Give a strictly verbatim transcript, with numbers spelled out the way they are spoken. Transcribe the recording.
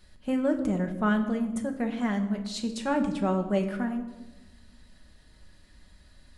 He looked at her fondly and took her hand, which she tried to draw away, crying,